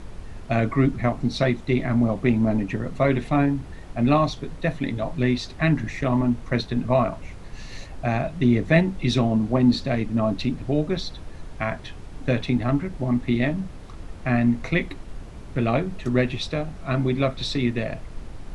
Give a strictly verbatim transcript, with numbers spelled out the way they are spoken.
uh, Group Health and Safety and Wellbeing Manager at Vodafone. And last but definitely not least, Andrew Sharman, President of I O S H. Uh, the event is on Wednesday the nineteenth of August at thirteen hundred, one p m, and click below to register, and we'd love to see you there.